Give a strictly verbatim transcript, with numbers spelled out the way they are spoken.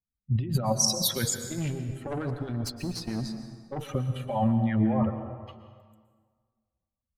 These are southwest Asian forest-dwelling species, often found near water.